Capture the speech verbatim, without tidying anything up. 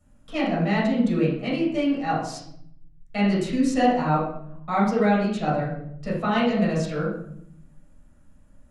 Can't imagine doing anything else. And the two set out, arms around each other, to find a minister